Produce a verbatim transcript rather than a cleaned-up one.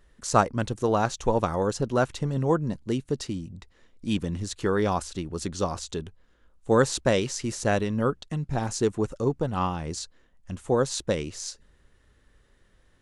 Excitement of the last twelve hours had left him inordinately fatigued. Even his curiosity was exhausted. For a space he sat inert and passive with open eyes, and for a space